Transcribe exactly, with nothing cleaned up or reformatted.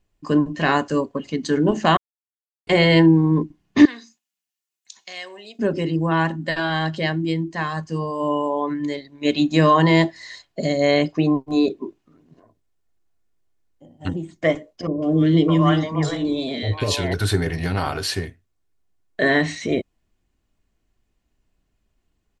incontrato qualche giorno fa. Ehm, È un libro che riguarda, che è ambientato nel meridione, eh, quindi eh, Mm. rispetto alle mie origini, eh, Ok, so perché tu sei meridionale, sì. eh, sì,